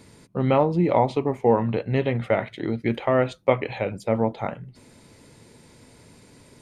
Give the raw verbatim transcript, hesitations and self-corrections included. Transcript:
Rammellzee also performed at Knitting Factory with guitarist Buckethead several times.